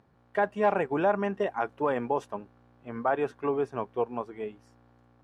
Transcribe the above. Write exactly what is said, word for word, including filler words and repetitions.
Katia regularmente actúa en Boston, en varios clubes nocturnos gays.